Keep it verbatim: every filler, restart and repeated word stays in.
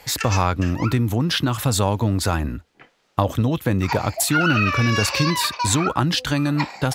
Essbehagen und dem Wunsch nach Versorgung sein. Auch notwendige Aktionen können das Kind so anstrengen, dass